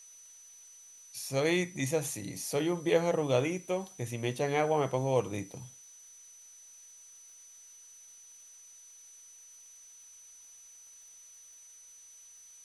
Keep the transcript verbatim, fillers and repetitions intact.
Soy, dice así, soy un viejo arrugadito que si me echan agua me pongo gordito.